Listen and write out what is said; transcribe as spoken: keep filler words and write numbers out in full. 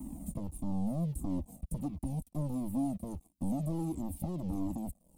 But you need to, to get back into your vehicle legally and affordably with